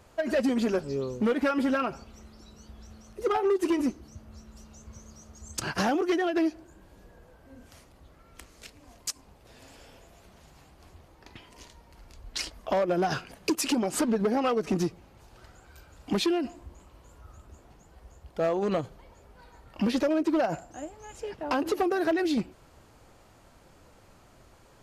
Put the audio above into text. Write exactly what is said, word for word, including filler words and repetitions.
Aitati mishila. Nori kala mishila na. Iti ba luti kinzi. Ah mur ke jana denge. Oh la la. Iti ki masabit ba hana got kinzi. Mashilan. Tauna. Mashi tauna inti kula. Ay mashi tauna. Anti pandar khalemshi.